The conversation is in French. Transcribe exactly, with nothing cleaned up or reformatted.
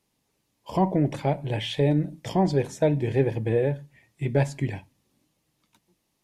rencontra la chaîne transversale du réverbère et bascula.